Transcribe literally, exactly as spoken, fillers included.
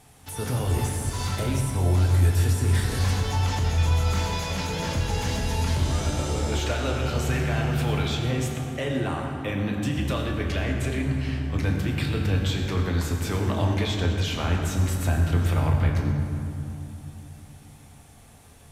Sodalis, ein Wohl gut versichert. Der Steller kann sehr gerne vor. Sie heisst Ella, eine digitale Begleiterin und entwickelt hat sie die Organisation Angestellte Schweiz und das Zentrum Verarbeitung.